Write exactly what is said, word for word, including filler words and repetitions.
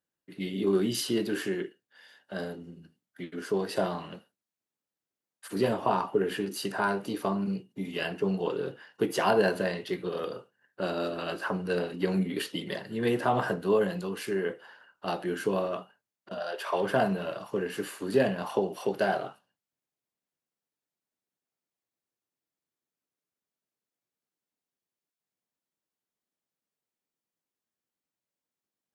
有有一些就是，嗯，比如说像福建话或者是其他地方语言中国的，会夹杂在这个呃他们的英语里面，因为他们很多人都是啊、比如说呃潮汕的或者是福建人后后代了。